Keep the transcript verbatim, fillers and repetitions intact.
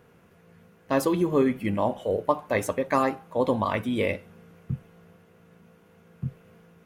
大嫂要去元朗河北第十一街嗰度買啲嘢